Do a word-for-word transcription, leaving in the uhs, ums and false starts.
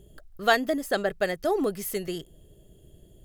వందన సమర్పణతో ముగిసింది.